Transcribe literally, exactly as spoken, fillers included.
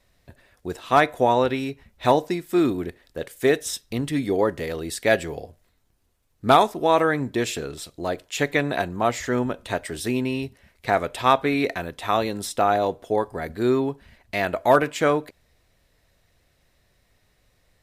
with high-quality, healthy food that fits into your daily schedule. Mouth-watering dishes like chicken and mushroom tetrazzini, cavatappi and Italian-style pork ragu, and artichoke